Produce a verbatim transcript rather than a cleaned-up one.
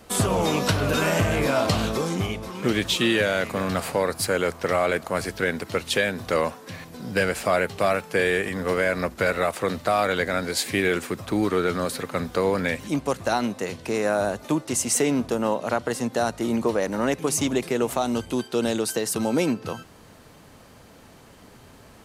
L'U D C con una forza elettorale di quasi trenta per cento deve fare parte in governo per affrontare le grandi sfide del futuro del nostro cantone. Importante che uh, tutti si sentono rappresentati in governo, non è possibile che lo fanno tutto nello stesso momento.